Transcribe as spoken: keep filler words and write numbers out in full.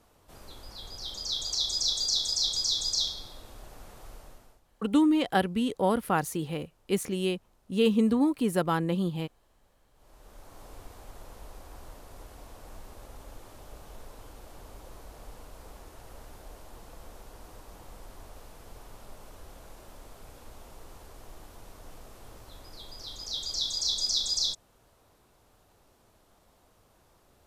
اردو میں عربی اور فارسی ہے اس لیے یہ ہندؤں کی زبان نہیں ہے۔